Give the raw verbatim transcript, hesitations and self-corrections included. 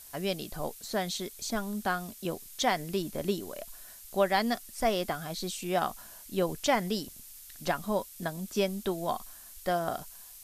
法院里头算是相当有战力的立委、哦、果然呢，在野党还是需要有战力，然后能监督、哦、的